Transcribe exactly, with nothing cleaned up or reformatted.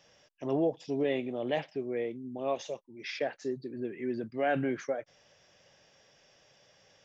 And I walked to the ring and I left the ring. My eye socket was shattered. It was a, it was a brand new fracture.